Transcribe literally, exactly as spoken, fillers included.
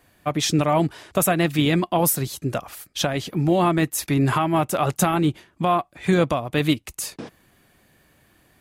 arabischen Raum, das eine W M ausrichten darf. Scheich Mohammed bin Hamad Al Thani war hörbar bewegt.